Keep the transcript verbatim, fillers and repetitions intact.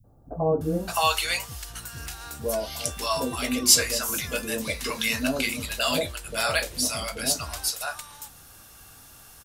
Arguing. Arguing. Well, well, I could say somebody, but then we'd probably end up getting in an argument about it, so I best not answer that.